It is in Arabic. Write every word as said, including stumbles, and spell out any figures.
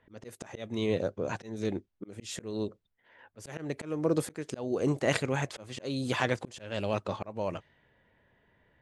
ما تفتح يا ابني هتنزل، مفيش ردود. بس احنا بنتكلم برضه فكره لو انت اخر واحد، فمفيش اي حاجه تكون شغاله، ولا كهرباء ولا